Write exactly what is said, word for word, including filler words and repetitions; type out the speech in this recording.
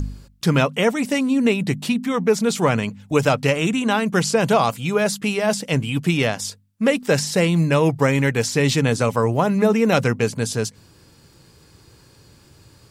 To mail everything you need to keep your business running with up to eighty-nine percent off U S P S and U P S. Make the same no-brainer decision as over one million other businesses.